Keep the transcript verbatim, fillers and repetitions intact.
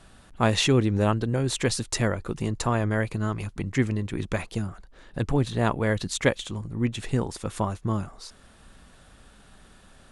I assured him that under no stress of terror could the entire American army have been driven into his backyard, and pointed out where it had stretched along the ridge of hills for five miles.